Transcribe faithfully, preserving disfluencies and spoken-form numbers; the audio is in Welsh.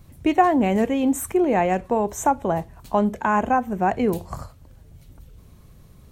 Bydd angen yr un sgiliau ar bob safle, ond ar raddfa uwch.